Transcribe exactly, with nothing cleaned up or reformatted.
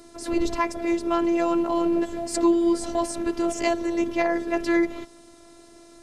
Swedish taxpayers' money on, on schools, hospitals, elderly care, better